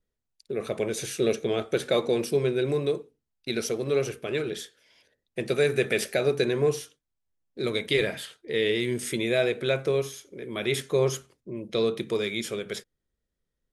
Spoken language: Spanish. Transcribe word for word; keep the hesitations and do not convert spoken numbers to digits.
Los japoneses son los que más pescado consumen del mundo y los segundos los españoles. Entonces, de pescado tenemos lo que quieras, eh, infinidad de platos, de mariscos, mm, todo tipo de guiso de pescado.